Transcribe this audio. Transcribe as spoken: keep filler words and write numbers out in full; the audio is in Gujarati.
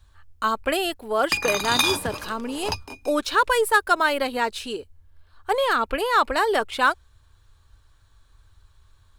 આપણે એક વર્ષ પહેલાંની સરખામણીએ ઓછા પૈસા કમાઈ રહ્યા છીએ અને આપણે આપણા લક્ષ્યાંક